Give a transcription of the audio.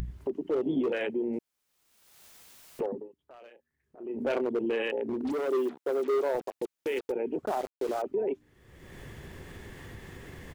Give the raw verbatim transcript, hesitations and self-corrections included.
potuto dire di un modo, stare all'interno delle migliori squadre d'Europa, competere, giocarsela, direi